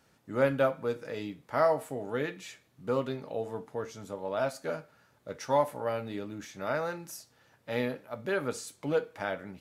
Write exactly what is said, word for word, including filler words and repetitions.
You end up with a powerful ridge building over portions of Alaska, a trough around the Aleutian Islands, and a bit of a split pattern